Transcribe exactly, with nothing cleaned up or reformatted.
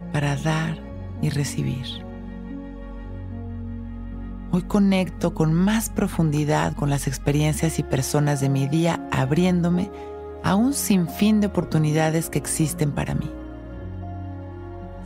para dar y recibir. Hoy conecto con más profundidad con las experiencias y personas de mi día, abriéndome a un sinfín de oportunidades que existen para mí.